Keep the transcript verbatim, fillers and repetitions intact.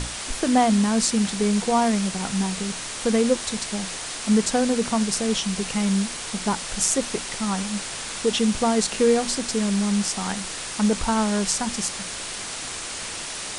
If the men now seemed to be inquiring about Maggie, for they looked at her, and the tone of the conversation became of that pacific kind which implies curiosity on one side and the power of satisfaction.